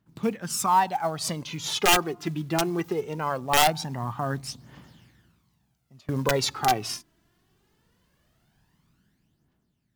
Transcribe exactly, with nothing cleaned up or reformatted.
put aside our sin, to starve it, to be done with it in our lives and our hearts, and to embrace Christ.